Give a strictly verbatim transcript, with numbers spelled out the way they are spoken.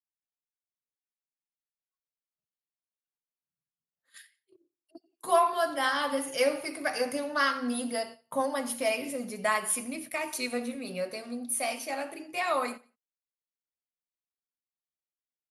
Incomodadas. Eu fico, eu tenho uma amiga com uma diferença de idade significativa de mim. Eu tenho vinte e sete e ela trinta e oito.